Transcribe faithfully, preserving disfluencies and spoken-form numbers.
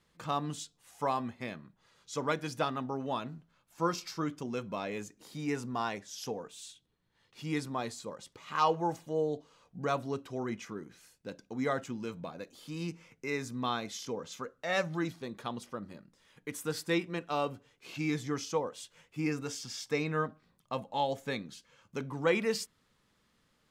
comes from him. So write this down. Number one, first truth to live by is he is my source. He is my source. Powerful, revelatory truth that we are to live by, that he is my source. For everything comes from him. It's the statement of he is your source. He is the sustainer of all things. The greatest